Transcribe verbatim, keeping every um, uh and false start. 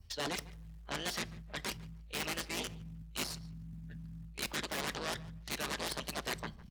is valid unless at, at a minus b is equal to pi over two or three pi over two or something of that one.